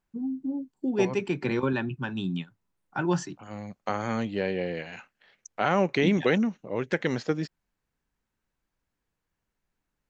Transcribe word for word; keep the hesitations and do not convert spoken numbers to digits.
Un, un juguete que creó la misma niña. Algo así. Ah, ah, ya, ya, ya. Ah, ok, Ya. bueno, ahorita que me estás diciendo,